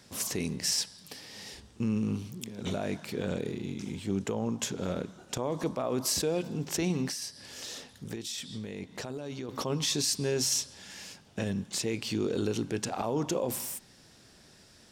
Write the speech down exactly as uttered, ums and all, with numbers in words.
things. Mm, like uh, you don't uh, talk about certain things which may color your consciousness and take you a little bit out of